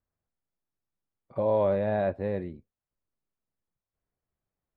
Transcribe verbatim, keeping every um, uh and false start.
اه يا اتاري.